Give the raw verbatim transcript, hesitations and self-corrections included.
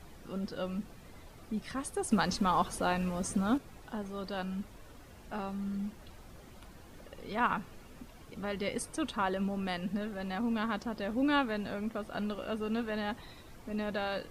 Und ähm, wie krass das manchmal auch sein muss, ne? Also dann, ähm, ja, weil der ist total im Moment, ne? Wenn er Hunger hat, hat er Hunger, wenn irgendwas anderes, also ne, wenn er, wenn er da